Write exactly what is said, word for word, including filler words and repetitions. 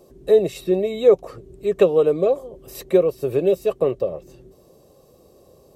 Annect-nni yakk i k-ḍelmeɣ, tekkreḍ tebniḍ tiqenṭert.